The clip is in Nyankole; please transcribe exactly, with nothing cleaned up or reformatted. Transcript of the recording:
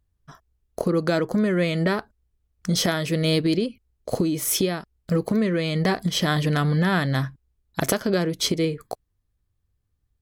kuruga rukumi rwenda nshanju n'ebiri kuhitsya rukumi rwenda nshanju na munaana atakagarukire.